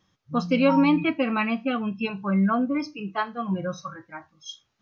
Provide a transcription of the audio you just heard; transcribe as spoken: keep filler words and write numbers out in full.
Posteriormente permanece algún tiempo en Londres pintando numerosos retratos.